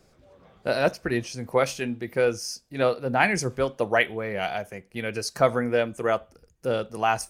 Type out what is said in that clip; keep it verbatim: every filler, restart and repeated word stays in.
That's a pretty interesting question because, you know, the Niners are built the right way, I think, you know, just covering them throughout the, the last